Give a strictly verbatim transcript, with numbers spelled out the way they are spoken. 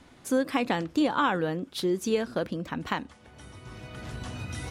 兹开展第二轮直接和平谈判。